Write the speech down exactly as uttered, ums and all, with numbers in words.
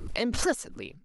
implicitly